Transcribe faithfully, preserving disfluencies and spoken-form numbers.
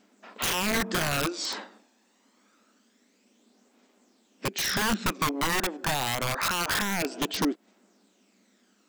How does the truth of the Word of God, or how has the truth